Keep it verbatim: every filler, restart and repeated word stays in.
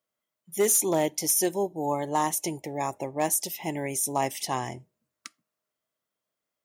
This led to civil war lasting throughout the rest of Henry's lifetime.